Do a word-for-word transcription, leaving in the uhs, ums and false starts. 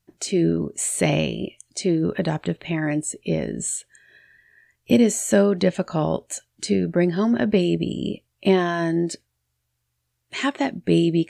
to say to adoptive parents is, it is so difficult to bring home a baby and have that baby